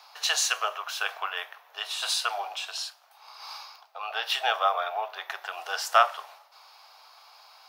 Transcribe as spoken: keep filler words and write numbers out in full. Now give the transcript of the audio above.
De ce să mă duc să culeg? De ce să muncesc? Îmi dă cineva mai mult decât îmi dă statul?